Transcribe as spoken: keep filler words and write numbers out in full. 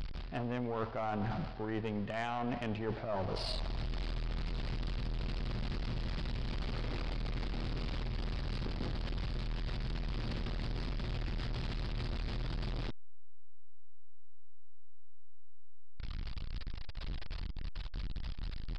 and then work on breathing down into your pelvis.